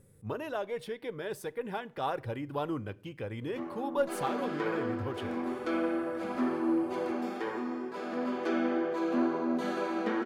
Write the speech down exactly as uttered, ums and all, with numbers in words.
મને લાગે છે કે મેં સેકન્ડ હેન્ડ કાર ખરીદવાનું નક્કી કરીને ખૂબ જ સારો નિર્ણય લીધો છે.